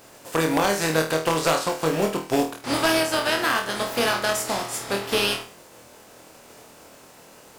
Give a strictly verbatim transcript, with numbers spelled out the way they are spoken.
Falei, mas ainda que a atualização foi muito pouca. Não vai resolver nada no final das contas, porque